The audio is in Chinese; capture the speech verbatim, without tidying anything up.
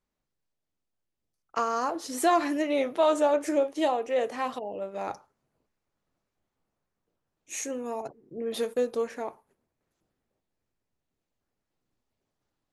啊，学校还能给你报销车票，这也太好了吧？是吗？你们学费多少？